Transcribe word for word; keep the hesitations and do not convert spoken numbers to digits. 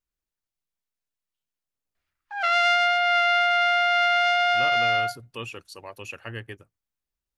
لا ده ستاشر سبعتاشر حاجة كده.